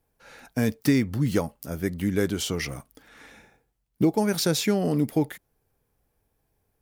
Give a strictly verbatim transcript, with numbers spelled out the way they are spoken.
un thé bouillant avec du lait de soja. Nos conversations nous procurent